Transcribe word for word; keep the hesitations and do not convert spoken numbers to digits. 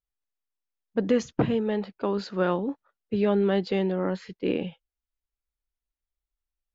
But this payment goes well beyond my generosity.